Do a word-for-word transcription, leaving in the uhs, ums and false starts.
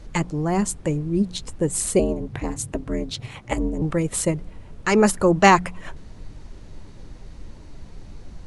At last they reached the Seine and passed the bridge, and then Braith said, "I must go back."